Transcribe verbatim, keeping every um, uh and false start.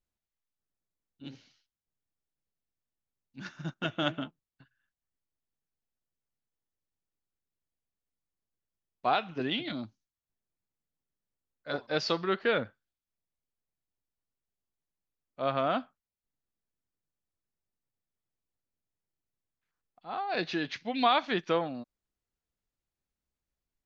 Padrinho? É, é sobre o quê? Aham. Ah, é ti- tipo máfia, então.